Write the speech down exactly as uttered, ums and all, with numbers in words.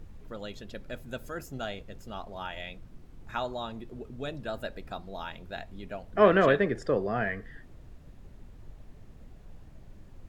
relationship, if the first night it's not lying, how long, when does it become lying that you don't? Oh, no, I think it's still lying.